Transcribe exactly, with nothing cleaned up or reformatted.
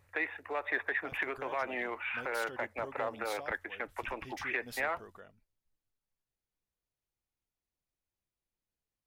W tej sytuacji jesteśmy przygotowani już e, tak naprawdę praktycznie od początku kwietnia.